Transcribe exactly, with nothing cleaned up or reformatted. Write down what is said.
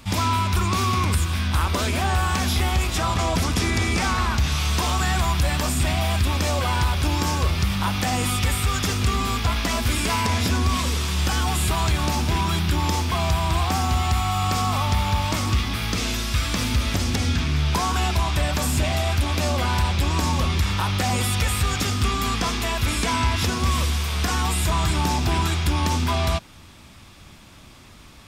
Quadros, amanhã a gente é um novo dia. Como é bom ter você do meu lado. Até esqueço de tudo, até viajo. É um sonho muito bom. Como é bom ter você do meu lado. Até esqueço de tudo, até viajo. É um sonho muito bom.